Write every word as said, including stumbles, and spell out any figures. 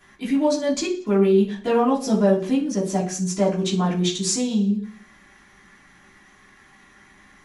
If he was an antiquary, there are lots of old things at Saxonsteade which he might wish to see.